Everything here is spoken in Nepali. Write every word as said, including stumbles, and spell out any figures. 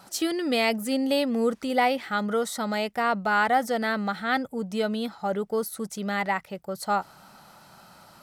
फर्च्युन म्यागजिनले मूर्तिलाई हाम्रो समयका बाह्रजना महान उद्यमीहरूको सूचीमा राखेको छ।